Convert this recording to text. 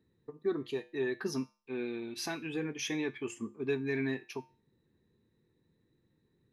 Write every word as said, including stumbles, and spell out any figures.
Diyorum ki, eee, "Kızım, eee, sen üzerine düşeni yapıyorsun, ödevlerini çok